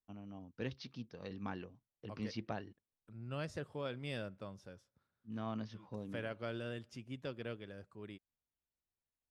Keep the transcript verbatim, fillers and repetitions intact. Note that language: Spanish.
No, no, no. Pero es chiquito, el malo, el okay. principal. No es el juego del miedo, entonces. No, no es el juego del miedo. Pero con lo del chiquito creo que lo descubrí.